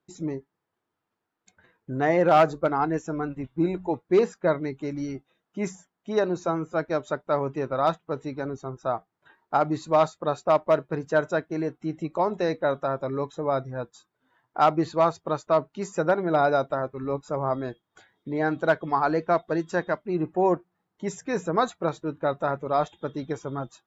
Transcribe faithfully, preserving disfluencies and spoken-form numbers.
इसमें नए राज्य बनाने संबंधी बिल को पेश करने के लिए किसकी अनुशंसा की आवश्यकता होती है? तो राष्ट्रपति की अनुशंसा। अविश्वास प्रस्ताव पर परिचर्चा के लिए तिथि कौन तय करता है? तो लोकसभा अध्यक्ष। अविश्वास प्रस्ताव किस सदन में लाया जाता है? तो लोकसभा में। नियंत्रक महालेखा परीक्षक अपनी रिपोर्ट किसके समक्ष प्रस्तुत करता है? तो राष्ट्रपति के समक्ष।